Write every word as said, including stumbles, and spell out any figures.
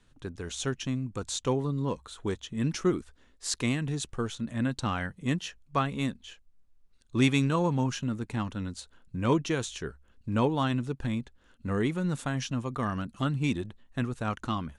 did their searching but stolen looks, which, in truth, scanned his person and attire inch by inch, leaving no emotion of the countenance, no gesture, no line of the paint, nor even the fashion of a garment unheeded and without comment.